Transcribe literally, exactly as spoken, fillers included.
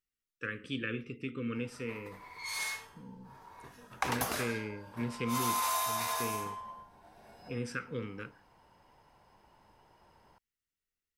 tranquila, ¿viste? Estoy como en ese, en ese, en ese mood, en, ese, en esa onda.